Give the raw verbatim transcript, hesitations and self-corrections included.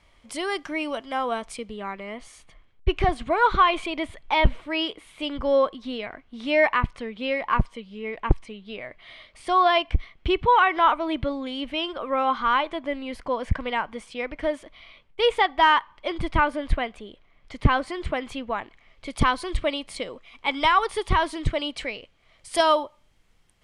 do agree with Noah, to be honest. Because Royal High say this every single year. Year after year after year after year. So, like, people are not really believing Royal High that the musical is coming out this year. Because they said that in two thousand twenty, two thousand twenty-one, two thousand twenty-two. And now it's two thousand twenty-three. So